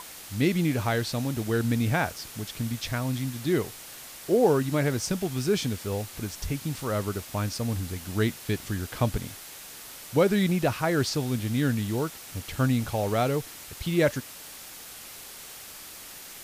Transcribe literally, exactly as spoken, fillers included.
Maybe you need to hire someone to wear many hats, which can be challenging to do. Or you might have a simple position to fill, but it's taking forever to find someone who's a great fit for your company. Whether you need to hire a civil engineer in New York, an attorney in Colorado, a pediatric